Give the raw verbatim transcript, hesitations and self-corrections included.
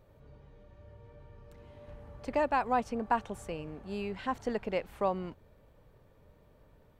To go about writing a battle scene, you have to look at it from